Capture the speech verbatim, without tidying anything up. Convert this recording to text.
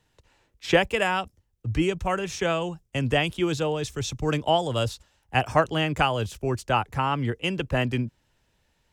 Check it out. Be a part of the show. And thank you, as always, for supporting all of us at heartland college sports dot com, your independent